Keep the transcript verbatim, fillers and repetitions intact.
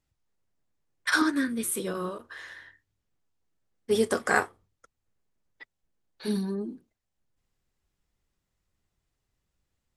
そうなんですよ。冬とか。うん。